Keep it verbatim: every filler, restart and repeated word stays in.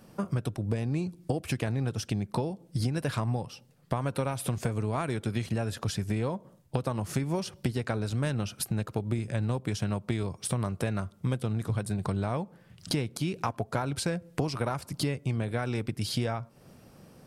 με το που μπαίνει, όποιο και αν είναι το σκηνικό, γίνεται χαμός. Πάμε τώρα στον Φεβρουάριο του δύο χιλιάδες είκοσι δύο, όταν ο Φίβος πήγε καλεσμένος στην εκπομπή Ενώπιος Ενώπιο στον Αντένα με τον Νίκο Χατζηνικολάου και εκεί αποκάλυψε πώς γράφτηκε η μεγάλη επιτυχία